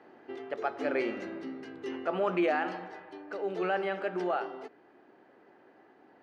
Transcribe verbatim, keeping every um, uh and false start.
cepat kering. Kemudian keunggulan yang kedua,